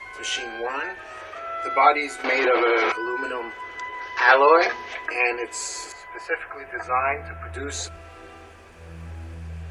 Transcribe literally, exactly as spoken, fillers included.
Machine one. The body is made of an aluminum alloy, and it's specifically designed to produce